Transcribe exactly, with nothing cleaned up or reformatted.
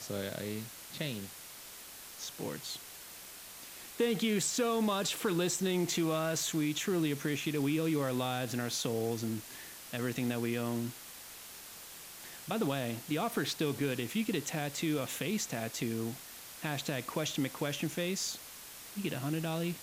So I, I chain sports. Thank you so much for listening to us. We truly appreciate it. We owe you our lives and our souls and everything that we own. By the way, the offer is still good. If you get a tattoo, a face tattoo, hashtag question McQuestion face, you get a one hundred dollars